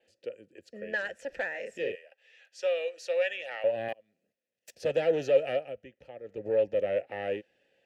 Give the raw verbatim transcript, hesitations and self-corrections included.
It's, it's crazy. Not surprised. Yeah, yeah. So, so anyhow, um, so that was a, a big part of the world that I, I